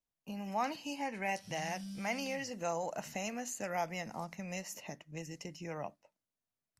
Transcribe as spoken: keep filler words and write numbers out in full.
In one he had read that, many years ago, a famous Arabian alchemist had visited Europe.